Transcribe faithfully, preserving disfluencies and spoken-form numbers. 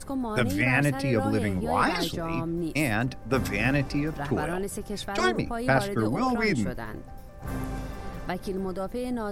the vanity of living wisely, and the vanity of toil. Join me, Pastor Will Weedon.